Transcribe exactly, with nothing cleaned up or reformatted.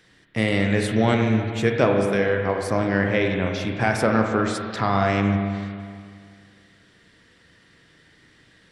And this one chick that was there, I was telling her, hey, you know, she passed out on her first time.